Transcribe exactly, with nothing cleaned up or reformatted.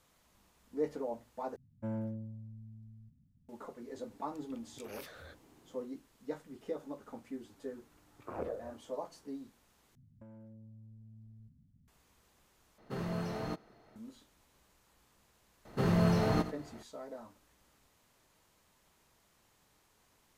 later on by the copy is a bandsman's sword, so you, you have to be careful not to confuse the two. Um, so that's the offensive sidearm.